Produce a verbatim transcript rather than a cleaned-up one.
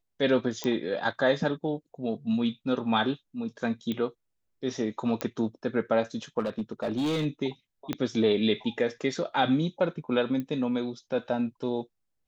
pero pues eh, acá es algo como muy normal, muy tranquilo, pues eh, como que tú te preparas tu chocolatito caliente y pues le, le picas queso. A mí particularmente no me gusta tanto